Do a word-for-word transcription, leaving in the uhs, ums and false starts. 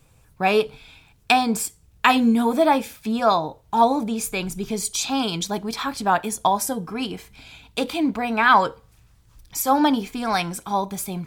right? And I know that I feel all of these things because change, like we talked about, is also grief. It can bring out so many feelings all at the same